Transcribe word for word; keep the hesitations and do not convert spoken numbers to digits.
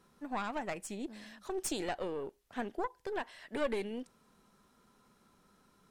văn hóa và giải trí, ừ. không chỉ là ở Hàn Quốc, tức là đưa đến